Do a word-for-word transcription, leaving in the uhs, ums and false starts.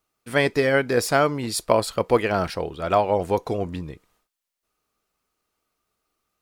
le vingt et un décembre, il ne se passera pas grand-chose. Alors, on va combiner.